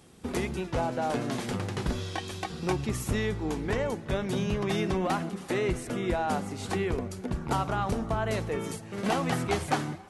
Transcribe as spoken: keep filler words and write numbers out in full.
Fica em cada um, no que sigo meu caminho e no ar que fez que assistiu. Abra um parênteses, não esqueça.